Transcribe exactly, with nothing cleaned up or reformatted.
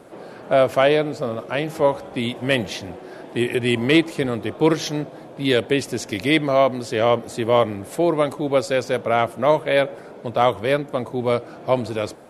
äh, feiern, sondern einfach die Menschen, die, die Mädchen und die Burschen, die ihr Bestes gegeben haben. Sie, haben. sie waren vor Vancouver sehr, sehr brav, nachher und auch während Vancouver haben sie das